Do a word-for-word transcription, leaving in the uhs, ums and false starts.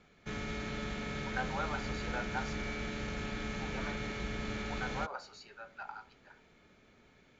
Una nueva sociedad nace. Obviamente, una nueva sociedad la habita.